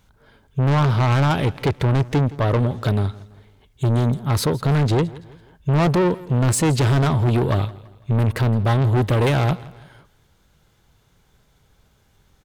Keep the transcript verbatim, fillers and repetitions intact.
ᱱᱚᱣᱟ ᱦᱟᱦᱟᱲᱟ ᱮᱴᱠᱮᱴᱚᱬᱮ ᱛᱤᱧ ᱯᱟᱨᱚᱢᱚᱜ ᱠᱟᱱᱟ᱾ ᱤᱧᱤᱧ ᱟᱥᱚᱜ ᱠᱟᱱᱟ ᱡᱮ ᱱᱚᱣᱟ ᱫᱚ ᱱᱟᱥᱮ ᱡᱟᱦᱟᱱᱟᱜ ᱦᱩᱭᱩᱜᱼᱟ, ᱢᱮᱱᱠᱷᱟᱱ ᱵᱟᱝ ᱦᱩᱭ ᱫᱟᱲᱮᱭᱟᱜᱼᱟ᱾